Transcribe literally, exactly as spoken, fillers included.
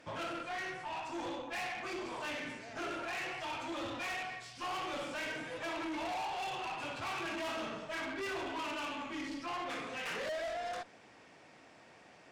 The saints are to affect weak saints. The saints are to affect stronger saints. And we all ought to come together and build one another to be stronger saints.